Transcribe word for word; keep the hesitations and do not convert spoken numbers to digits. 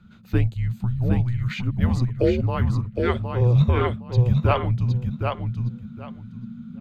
Thank you for your Thank leadership. You. It was an all-nighter, all-nighter, yeah. uh, to get that one to the, get that one to the, get that one to the.